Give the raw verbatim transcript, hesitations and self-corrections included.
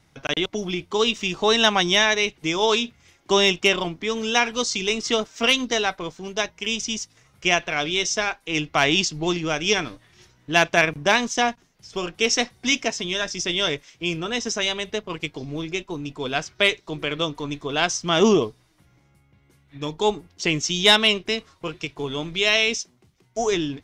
Tayo publicó y fijó en la mañana de hoy, con el que rompió un largo silencio frente a la profunda crisis que atraviesa el país bolivariano. La tardanza, ¿por qué se explica, señoras y señores? Y no necesariamente porque comulgue con Nicolás, con, perdón, con Nicolás Maduro. No con, sencillamente porque Colombia es el,